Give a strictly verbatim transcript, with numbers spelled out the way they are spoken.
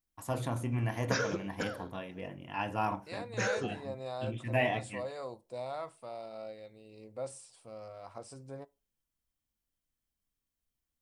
حصلش نصيب من ناحيتك ولا من ناحيتها؟ طيب يعني عايز اعرف. يعني عادي، يعني مش اتخطبنا هضايقك يعني. شوية وبتاع، ف يعني بس فحسيت الدنيا.